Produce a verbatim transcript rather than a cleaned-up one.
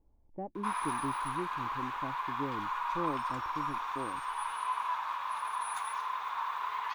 That instant they positioned him across the room, hurled by terrific force.